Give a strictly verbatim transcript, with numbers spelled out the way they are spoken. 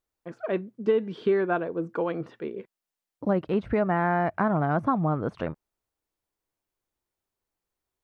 I did hear that it was going to be. Like H B O Max, I don't know. It's on one of the streams.